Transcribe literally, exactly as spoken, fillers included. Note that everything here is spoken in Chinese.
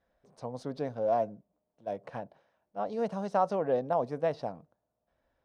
从苏建和案来看，那因为他会杀错人，那我就在想，